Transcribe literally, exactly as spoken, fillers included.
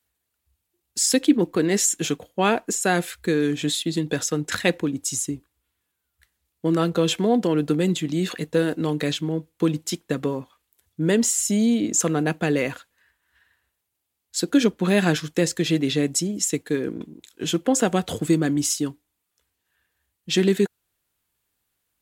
ceux qui me connaissent, je crois, savent que je suis une personne très politisée. Mon engagement dans le domaine du livre est un engagement politique d'abord, même si ça n'en a pas l'air. Ce que je pourrais rajouter à ce que j'ai déjà dit, c'est que je pense avoir trouvé ma mission. Je l'ai vécu